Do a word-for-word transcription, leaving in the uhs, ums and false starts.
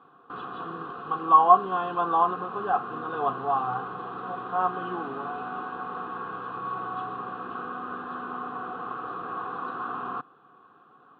มันมันร้อนไงมันร้อนแล้วมันก็อยากกินอะไรหวานหวานห้ามไม่อยู่